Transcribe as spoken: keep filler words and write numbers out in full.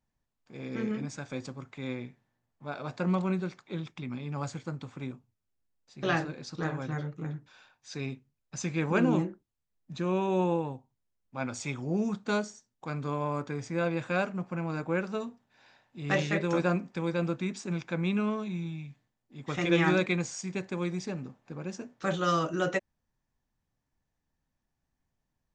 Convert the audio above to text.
eh, en Ujú. esa fecha porque va, va a estar más bonito el, el clima y no va a ser tanto frío. Así que eso, Claro, eso está claro, bueno. claro, claro. Sí. Así que Muy bueno, bien. yo, bueno, si gustas, cuando te decidas viajar, nos ponemos de acuerdo y yo te voy, Perfecto. dan- te voy dando tips en el camino y, y cualquier ayuda Genial. que necesites te voy diciendo. ¿Te parece? Pues lo, lo